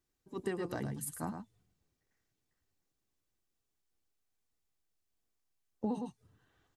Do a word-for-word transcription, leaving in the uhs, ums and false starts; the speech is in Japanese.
残ってることありますか？お、